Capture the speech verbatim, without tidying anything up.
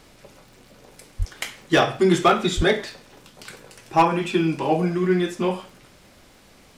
Ja, ich bin gespannt, wie es schmeckt. Ein paar Minütchen brauchen die Nudeln jetzt noch.